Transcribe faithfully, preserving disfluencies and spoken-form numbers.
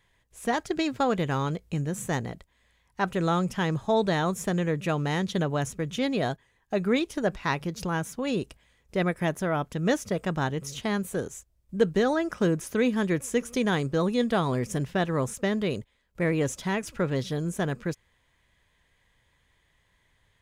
set to be voted on in the Senate. After longtime holdout Senator Joe Manchin of West Virginia agreed to the package last week, Democrats are optimistic about its chances. The bill includes three hundred sixty-nine billion dollars in federal spending, various tax provisions, and a